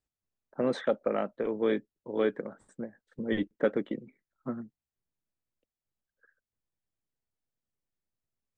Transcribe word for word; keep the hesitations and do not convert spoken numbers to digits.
楽しかったなって覚え、覚えてますね。その行った時に。はい。